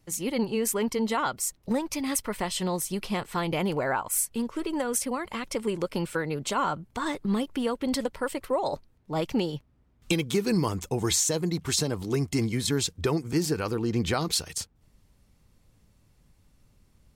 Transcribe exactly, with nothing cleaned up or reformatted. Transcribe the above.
you didn't use LinkedIn Jobs. LinkedIn has professionals you can't find anywhere else, including those who aren't actively looking for a new job, but might be open to the perfect role, like me. In a given month, over seventy percent of LinkedIn users don't visit other leading job sites.